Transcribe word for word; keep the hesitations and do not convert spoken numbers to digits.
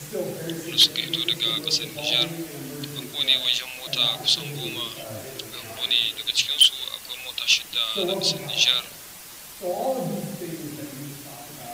da suka hito daga ƙasar Nijar an kone wajen mota kusan goma. An kone daga cikinsu akwai mota shida na ƙasar Nijar.